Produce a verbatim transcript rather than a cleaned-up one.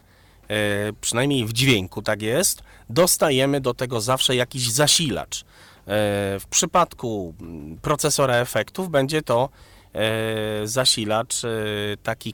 przynajmniej w dźwięku tak jest, dostajemy do tego zawsze jakiś zasilacz. W przypadku procesora efektów będzie to zasilacz taki